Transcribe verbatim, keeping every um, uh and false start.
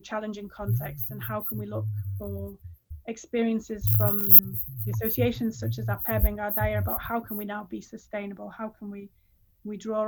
challenging contexts, and how can we look for experiences from the associations such as Apeb and Gardaia about how can we now be sustainable, how can we we draw